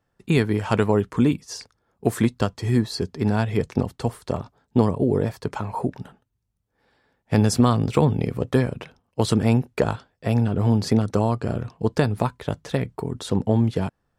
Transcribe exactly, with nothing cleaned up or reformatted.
Evi hade varit polis och flyttat till huset i närheten av Tofta några år efter pensionen. Hennes man Ronny var död och som änka ägnade hon sina dagar åt den vackra trädgård som omgär